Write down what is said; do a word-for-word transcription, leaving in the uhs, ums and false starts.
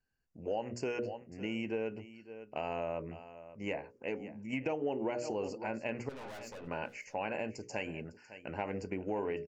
wanted, needed. Um, yeah, it, you don't want wrestlers and entering a wrestling match, trying to entertain and having to be worried